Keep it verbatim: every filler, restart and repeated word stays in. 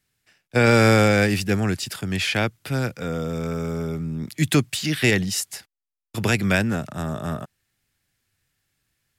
Euh, évidemment, le titre m'échappe. Euh, Utopie réaliste. Bregman, un, un